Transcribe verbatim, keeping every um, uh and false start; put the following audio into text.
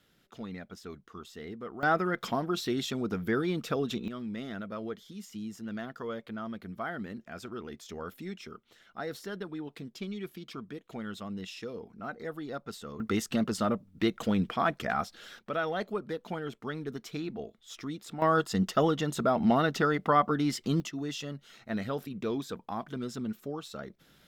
Coin episode per se, but rather a conversation with a very intelligent young man about what he sees in the macroeconomic environment as it relates to our future. I have said that we will continue to feature Bitcoiners on this show. Not every episode. Basecamp is not a Bitcoin podcast, but I like what Bitcoiners bring to the table. Street smarts, intelligence about monetary properties, intuition, and a healthy dose of optimism and foresight.